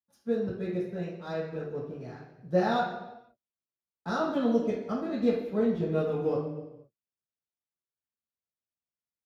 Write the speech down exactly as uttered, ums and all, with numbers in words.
It's been the biggest thing I've been looking at. That I'm gonna look at I'm gonna give Fringe another look.